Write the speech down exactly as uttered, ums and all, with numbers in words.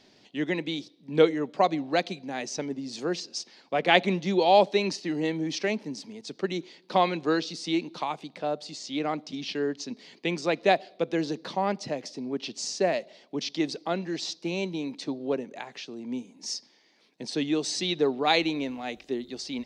You're going to be, no, you'll probably recognize some of these verses. Like, I can do all things through him who strengthens me. It's a pretty common verse. You see it in coffee cups. You see it on T-shirts and things like that. But there's a context in which it's set, which gives understanding to what it actually means. And so you'll see the writing in, like, the, you'll see an